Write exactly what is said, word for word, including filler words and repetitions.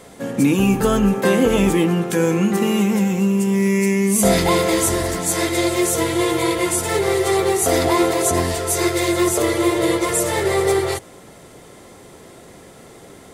నీ గొంతే వింటుంది